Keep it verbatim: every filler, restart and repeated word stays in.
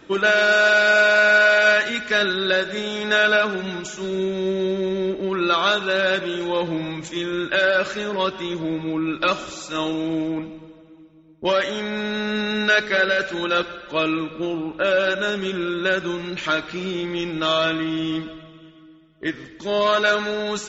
أولئك الذين لهم سوء العذاب وهم في الآخرة هم الأخسرون وإنك لتلقى القرآن من لدن حكيم عليم إذ قال موسى